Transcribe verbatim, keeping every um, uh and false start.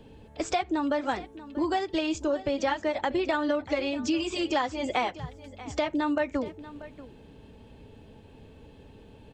Step number one, Google play store पे जाकर अभी डाउनलोड करें GDC classes app. Step number two,